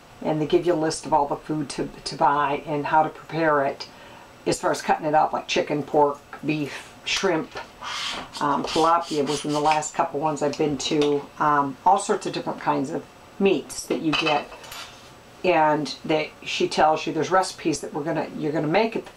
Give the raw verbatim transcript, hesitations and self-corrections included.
and they give you a list of all the food to, to buy and how to prepare it as far as cutting it up, like chicken, pork, beef, shrimp, um, tilapia was in the last couple ones I've been to, um, all sorts of different kinds of meats that you get. And they, she tells you there's recipes that we're gonna you're gonna make at the